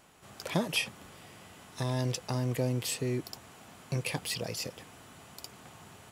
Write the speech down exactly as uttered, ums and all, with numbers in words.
patch, and I'm going to encapsulate it.